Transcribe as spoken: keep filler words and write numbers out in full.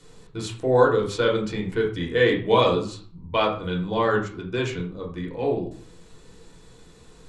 This Ford of seventeen fifty-eight was but an enlarged edition of the old.